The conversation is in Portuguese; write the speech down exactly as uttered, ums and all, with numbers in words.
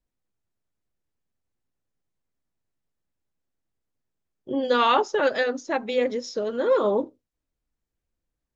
Nossa, eu não sabia disso, não.